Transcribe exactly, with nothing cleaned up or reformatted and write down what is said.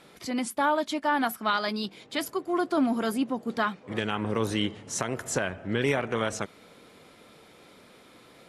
elektřiny stále čeká na schválení. Česku kvůli tomu hrozí pokuta. Kde nám hrozí sankce, miliardové sankce.